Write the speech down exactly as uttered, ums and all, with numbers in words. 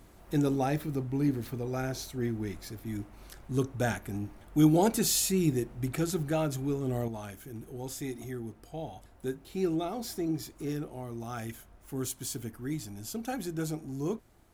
in the life of the believer for the last three weeks, if you look back. And we want to see that because of God's will in our life, and we'll see it here with Paul, that he allows things in our life for a specific reason. And sometimes it doesn't look